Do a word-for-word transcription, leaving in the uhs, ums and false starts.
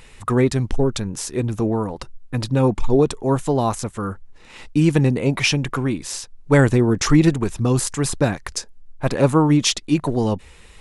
great importance in the world, and no poet or philosopher, even in ancient Greece, where they were treated with most respect, had ever reached equal